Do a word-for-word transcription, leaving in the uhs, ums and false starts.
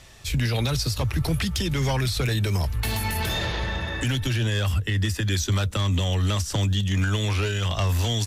Issu du journal, ce sera plus compliqué de voir le soleil demain. Une octogénaire est décédée ce matin dans l'incendie d'une longère à Vence.